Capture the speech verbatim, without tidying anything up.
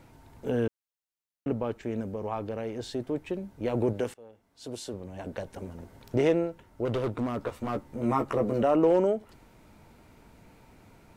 ልባቸው የነበሩ ሀገራዊ እሴቶችን ያጎደፈ ስብስብ ነው ያጋጠመን ይሄን ወደ ህግ ማቀፍ ማቅረብ እንዳለ ሆኖ